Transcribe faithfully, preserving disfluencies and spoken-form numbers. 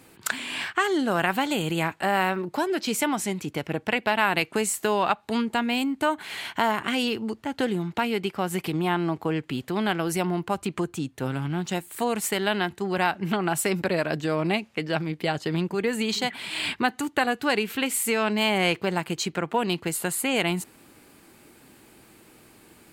Allora Valeria, ehm, quando ci siamo sentite per preparare questo appuntamento, eh, hai buttato lì un paio di cose che mi hanno colpito. Una la usiamo un po' tipo titolo, no? Cioè forse la natura non ha sempre ragione, che già mi piace, mi incuriosisce, ma tutta la tua riflessione è quella che ci proponi questa sera.